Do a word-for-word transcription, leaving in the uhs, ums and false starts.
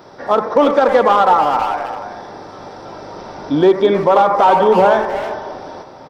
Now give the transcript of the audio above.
और खुल करके बाहर आ रहा है। लेकिन बड़ा ताजुब है